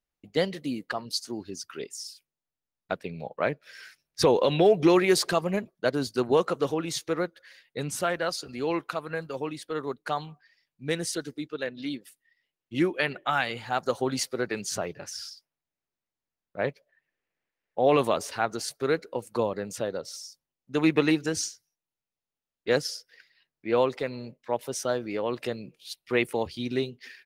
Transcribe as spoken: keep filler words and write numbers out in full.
Identity comes through his grace. Nothing more, right? So a more glorious covenant, that is the work of the Holy Spirit inside us. In the old covenant, the Holy Spirit would come, minister to people and leave. You and I have the Holy Spirit inside us, right? All of us have the Spirit of God inside us. Do we believe this? Yes? We all can prophesy. We all can pray for healing.